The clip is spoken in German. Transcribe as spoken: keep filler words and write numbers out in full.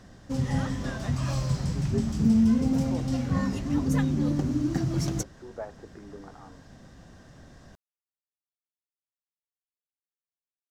Weiterbildungen an.